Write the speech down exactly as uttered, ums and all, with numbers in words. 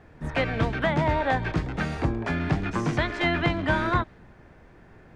It's getting no better since you've been gone.